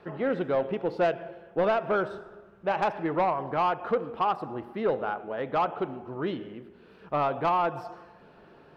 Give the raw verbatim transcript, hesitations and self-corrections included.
Years ago, people said, well, that verse, that has to be wrong. God couldn't possibly feel that way. God couldn't grieve. Uh, God's